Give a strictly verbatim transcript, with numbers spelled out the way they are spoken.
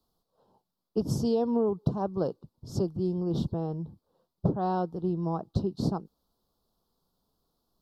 "It's the Emerald Tablet," said the Englishman, proud that he might teach something.